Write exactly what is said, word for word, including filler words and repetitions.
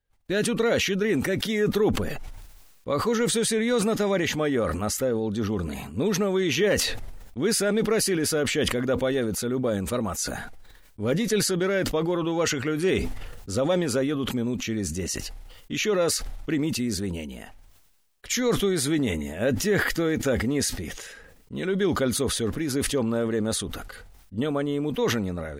«Пять утра, Щедрин, какие трупы?» «Похоже, все серьезно, товарищ майор», — настаивал дежурный. «Нужно выезжать. Вы сами просили сообщать, когда появится любая информация. Водитель собирает по городу ваших людей. За вами заедут минут через десять. Еще раз примите извинения». «К черту извинения от тех, кто и так не спит». Не любил Кольцов сюрпризы в темное время суток. Днем они ему тоже не нравились.